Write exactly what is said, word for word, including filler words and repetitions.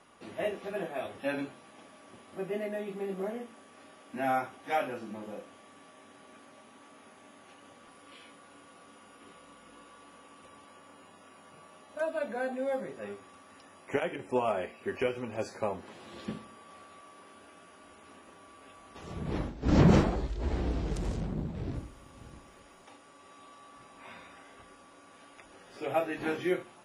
Heaven, heaven or hell? Heaven. But then they know you committed murder? Nah, God doesn't know that. I thought God knew everything. Dragonfly, your judgment has come. So how'd they judge you?